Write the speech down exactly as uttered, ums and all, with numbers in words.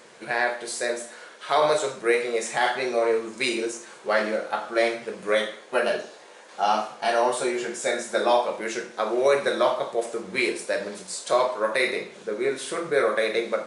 You have to sense how much of braking is happening on your wheels while you are applying the brake pedal. Uh, and also you should sense the lockup. You should avoid the lockup of the wheels. That means stop rotating. The wheels should be rotating, but